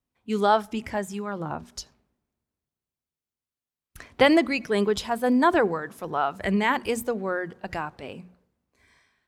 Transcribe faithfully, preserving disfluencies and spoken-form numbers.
You love because you are loved. Then the Greek language has another word for love, and that is the word agape.